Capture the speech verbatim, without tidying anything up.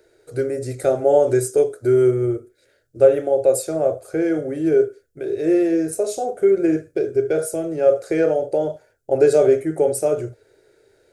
de médicaments, des stocks de d'alimentation après, oui. euh, mais- Et sachant que les, pe- des personnes il y a très longtemps ont déjà vécu comme ça, du coup.